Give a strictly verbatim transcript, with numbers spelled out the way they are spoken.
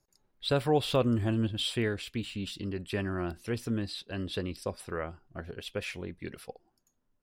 Several southern hemisphere species in the genera "Trithemis" and "Zenithoptera" are especially beautiful.